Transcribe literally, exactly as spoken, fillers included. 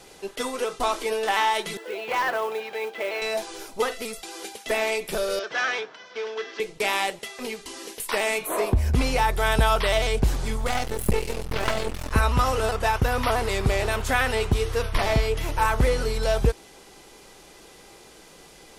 Through the parking lot, you see I don't even care what these think, cause I ain't f***ing with your goddamn you stank. See, me I grind all day, you rather sit and play. I'm all about the money, man, I'm trying to get the pay. I really love the